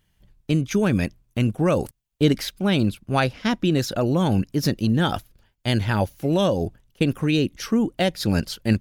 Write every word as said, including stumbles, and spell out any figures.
enjoyment, and growth. It explains why happiness alone isn't enough and how flow can create true excellence and